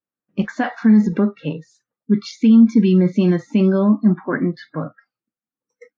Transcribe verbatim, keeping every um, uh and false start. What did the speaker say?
except for his bookcase, which seemed to be missing a single important book.